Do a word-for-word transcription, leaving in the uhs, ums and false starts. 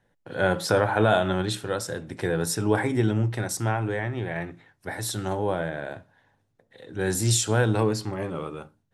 أه، بصراحة لا، أنا ماليش في الرقص قد كده، بس الوحيد اللي ممكن أسمع له يعني يعني بحس إن هو آه، لذيذ شوية، اللي هو اسمه عنبة ده.